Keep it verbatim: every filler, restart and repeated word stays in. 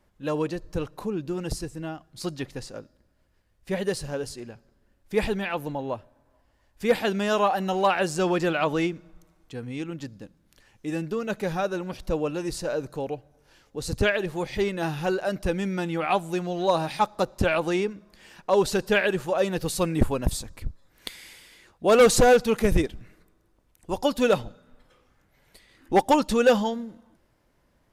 لو وجدت الكل دون استثناء صدق تسأل. في أحد يسأل هالأسئلة؟ في أحد ما يعظم الله؟ في أحد ما يرى أن الله عز وجل عظيم؟ جميل جدا. إذن دونك هذا المحتوى الذي سأذكره، وستعرف حينها هل أنت ممن يعظم الله حق التعظيم أو ستعرف أين تصنف نفسك. ولو سألت الكثير وقلت لهم وقلت لهم